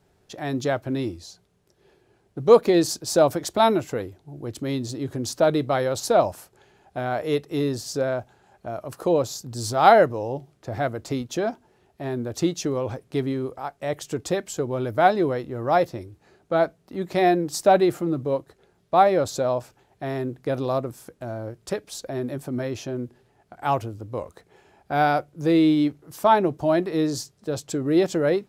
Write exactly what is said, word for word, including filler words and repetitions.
and Japanese. The book is self-explanatory, which means that you can study by yourself. Uh, it is, uh, uh, of course, desirable to have a teacher, and the teacher will give you extra tips or will evaluate your writing. But you can study from the book by yourself and get a lot of uh, tips and information out of the book. Uh, the final point is just to reiterate